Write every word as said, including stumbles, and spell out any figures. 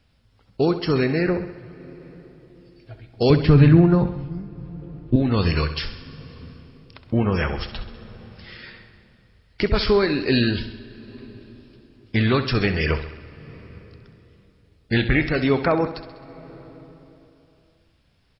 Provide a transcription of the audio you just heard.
ocho de enero, ocho del uno, uno del ocho, uno de agosto. ¿Qué pasó el, el, el ocho de enero? El periodista Diego Cabot